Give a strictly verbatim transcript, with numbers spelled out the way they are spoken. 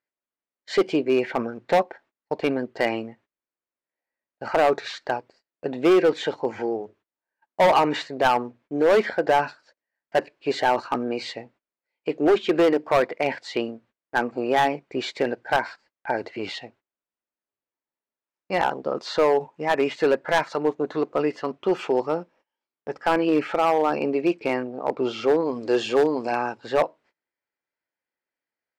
zit hij weer van mijn top tot in mijn tenen. De grote stad, het wereldse gevoel. O Amsterdam, nooit gedacht dat ik je zou gaan missen. Ik moet je binnenkort echt zien, dan kun jij die stille kracht uitwissen. Ja, dat zo, ja, die stille kracht, daar moet ik natuurlijk wel iets aan toevoegen. Het kan hier vooral in de weekend op de zon, de zondagen, zo